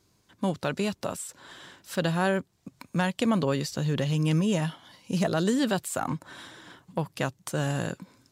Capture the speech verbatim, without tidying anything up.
motarbetas. För det här märker man då just hur det hänger med i hela livet sen. Och att eh,